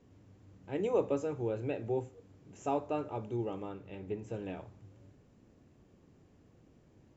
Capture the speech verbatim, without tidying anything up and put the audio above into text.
I knew a person who has met both Sultan Abdul Rahman and Vincent Leow